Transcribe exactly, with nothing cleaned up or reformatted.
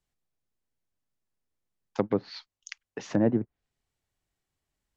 طب بص، السنة دي